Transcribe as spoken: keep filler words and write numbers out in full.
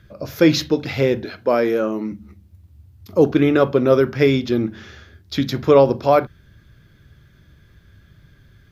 a Facebook head by um, opening up another page and to, to put all the pod